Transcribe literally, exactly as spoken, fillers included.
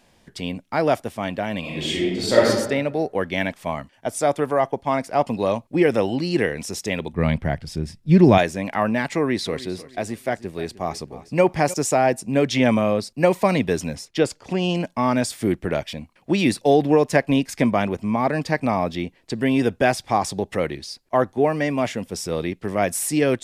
I left the fine dining industry to start a sustainable organic farm. At South River Aquaponics Alpenglow, we are the leader in sustainable growing practices, utilizing our natural resources as effectively as possible. No pesticides, no G M Os, no funny business, just clean, honest food production. We use old world techniques combined with modern technology to bring you the best possible produce. Our gourmet mushroom facility provides C O